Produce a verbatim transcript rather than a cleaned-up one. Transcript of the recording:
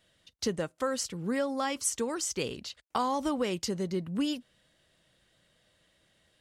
to the first real-life store stage, all the way to the did we